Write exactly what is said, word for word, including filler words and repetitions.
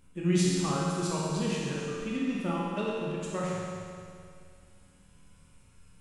In recent times, this opposition has repeatedly found eloquent expression.